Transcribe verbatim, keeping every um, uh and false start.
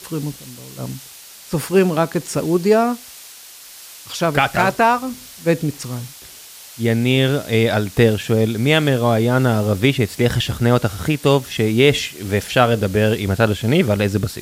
סופרים אותם בעולם. סופרים רק את סעודיה, עכשיו את קטר ואת מצרים. יניר אלתר שואל, מי המרואיין הערבי שהצליח לשכנע אותך הכי טוב שיש ואפשר לדבר עם הצד השני ועל איזה בסיס?